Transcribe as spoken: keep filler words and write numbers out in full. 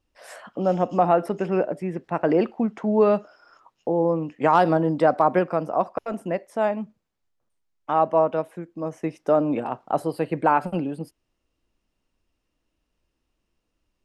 Und dann hat man halt so ein bisschen diese Parallelkultur. Und ja, ich meine, in der Bubble kann es auch ganz nett sein, aber da fühlt man sich dann, ja, also solche Blasen lösen